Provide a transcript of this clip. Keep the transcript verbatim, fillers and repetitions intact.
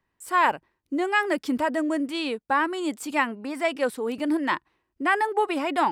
सार, नों आंनो खिन्थादोंमोन दि बा मिनिट सिगां बे जायगायाव सौहैगोन होन्ना। दा नों बबेहाय दं?